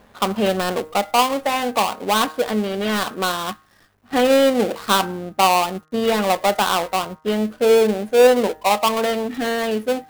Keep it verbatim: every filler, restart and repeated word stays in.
คอมเพลนมาหนูก็ต้องแจ้งก่อนว่าคืออันนี้เนี่ยมาให้หนูทำตอนเที่ยงเราก็จะเอาตอนเที่ยงครึ่งซึ่งหนูก็ต้องเร่งให้ซึ่ง